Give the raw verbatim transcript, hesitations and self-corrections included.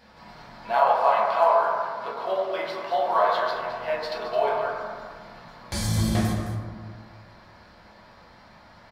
Now applying power, the coal leaves the pulverizers and heads to the boiler.